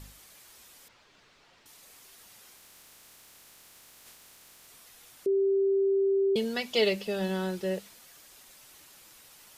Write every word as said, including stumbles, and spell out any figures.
İnmek gerekiyor herhalde.